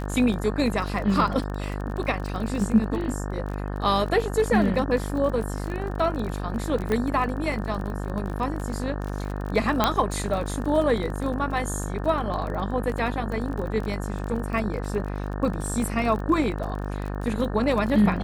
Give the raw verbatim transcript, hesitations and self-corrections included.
心里就更加害怕了，嗯、不敢尝试新的东西。呃，但是就像你刚才说的，嗯、其实当你尝试了，比如说意大利面这样东西以后，你发现其实也还蛮好吃的，吃多了也就慢慢习惯了。然后再加上在英国这边，其实中餐也是会比西餐要贵的，就是和国内完全反